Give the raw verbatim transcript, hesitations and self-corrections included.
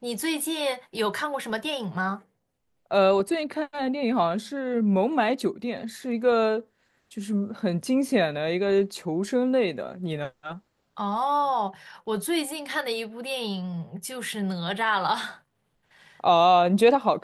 你最近有看过什么电影吗？呃，我最近看的电影好像是《孟买酒店》，是一个就是很惊险的一个求生类的。你呢？哦，我最近看的一部电影就是《哪吒》了。哦，你觉得它好